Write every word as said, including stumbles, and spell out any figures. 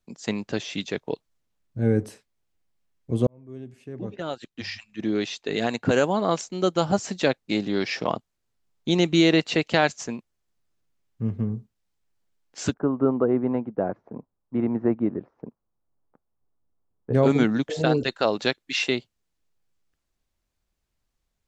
seni taşıyacak olan. Evet. O zaman böyle bir şeye Bu bak. birazcık düşündürüyor işte. Yani karavan aslında daha sıcak geliyor şu an. Yine bir yere çekersin, Hı hı. sıkıldığında evine gidersin, birimize gelirsin ve Ya bu ömürlük evet. sende kalacak bir şey.